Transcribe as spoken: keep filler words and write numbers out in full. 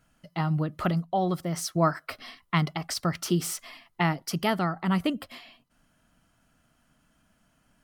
um, with putting all of this work and expertise uh, together. And I think